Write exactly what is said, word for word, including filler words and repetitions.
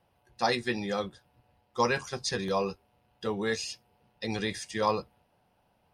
daufiniog, goruwchnaturiol, dywyll, enghreifftiol